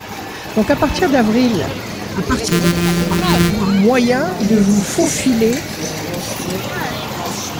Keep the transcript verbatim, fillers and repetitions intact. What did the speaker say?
Donc à partir d'avril, à partir de moyen de vous faufiler